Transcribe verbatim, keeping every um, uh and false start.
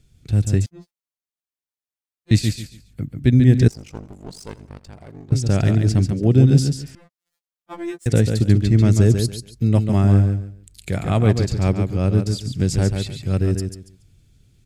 tatsächlich. Ich bin mir dessen schon bewusst seit ein paar Tagen, dass da einiges am Brodeln ist. Da ich zu dem Thema selbst nochmal gearbeitet habe gerade, weshalb ich gerade jetzt